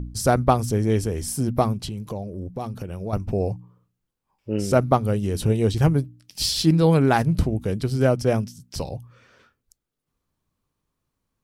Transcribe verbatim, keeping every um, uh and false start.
三棒谁谁谁，四棒清宫，五棒可能万波，嗯，三棒可能野村佑希，他们心中的蓝图可能就是要这样子走。